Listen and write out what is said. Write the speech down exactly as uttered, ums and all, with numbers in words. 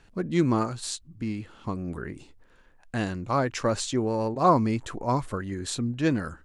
but you must be hungry, and I trust you will allow me to offer you some dinner.